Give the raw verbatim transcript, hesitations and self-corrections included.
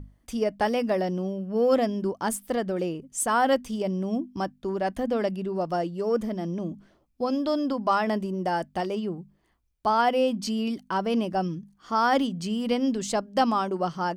ಸಾರಥಿಯ ತಲೆಗಳನು ಓರಂದು ಅಸ್ತ್ರದೊಳೆ ಸಾರಥಿಯನ್ನೂ ಮತ್ತು ರಥದೊಳಗಿರುವವ ಯೋಧನನ್ನು ಒಂದೊಂದು ಬಾಣದಿಂದ ತಲೆಯು ಪಾರೆ ಜೀಳ್ ಅವೆನೆಗಂ ಹಾರಿ ಜೀರೆಂದು ಶಬ್ದಮಾಡುವ ಹಾಗೆ